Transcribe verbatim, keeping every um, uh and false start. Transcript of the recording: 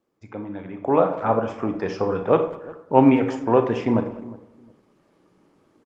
bàsicament agrícola, arbres fruiters sobretot, hom hi explota així mateix.